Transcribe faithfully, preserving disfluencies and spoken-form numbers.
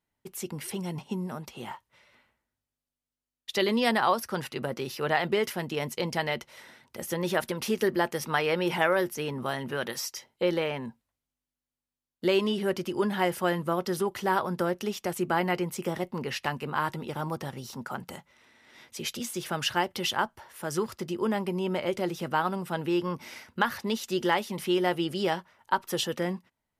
spitzigen Fingern hin und her. »Stelle nie eine Auskunft über dich oder ein Bild von dir ins Internet, das du nicht auf dem Titelblatt des Miami Herald sehen wollen würdest. Elaine.« Lainey hörte die unheilvollen Worte so klar und deutlich, dass sie beinahe den Zigarettengestank im Atem ihrer Mutter riechen konnte. Sie stieß sich vom Schreibtisch ab, versuchte die unangenehme elterliche Warnung von wegen »Mach nicht die gleichen Fehler wie wir« abzuschütteln